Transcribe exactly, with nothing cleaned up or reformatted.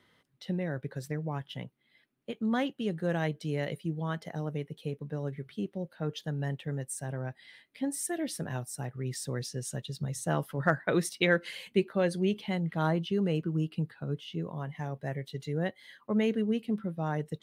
to mirror because they're watching. It might be a good idea if you want to elevate the capability of your people, coach them, mentor them, et cetera. Consider some outside resources such as myself or our host here, because we can guide you. Maybe we can coach you on how better to do it, or maybe we can provide the